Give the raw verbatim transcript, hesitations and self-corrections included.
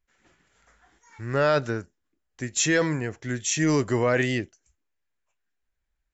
надо ты чем мне включила говорит